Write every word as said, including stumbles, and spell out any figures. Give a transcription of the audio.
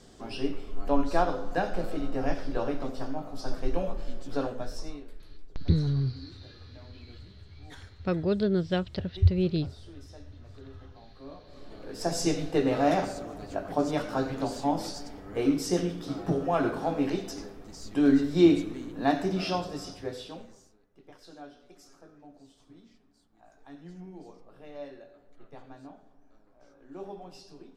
dans le cadre d'un café littéraire qui leur est entièrement consacré. Donc, nous allons passer... Mm. Погода на завтра в Твери. Sa série téméraire, la première traduite en France, est une série qui, pour moi, a le grand mérite de lier l'intelligence des situations, des personnages extrêmement construits, un humour réel et permanent, le roman historique.